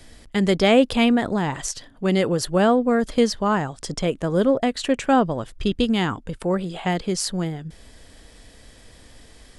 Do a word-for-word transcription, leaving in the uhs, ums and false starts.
And the day came at last when it was well worth his while to take the little extra trouble of peeping out before he had his swim.